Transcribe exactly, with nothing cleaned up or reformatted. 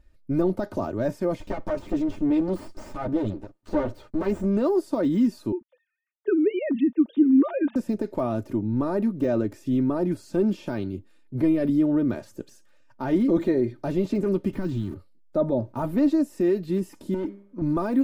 Não tá claro. Essa eu acho que é a parte que a gente menos sabe ainda. Certo. Mas não só isso. Também é dito que Mario sessenta e quatro, Mario Galaxy e Mario Sunshine ganhariam remasters. Aí, okay. a gente entra no picadinho. Tá bom. A V G C diz que Mario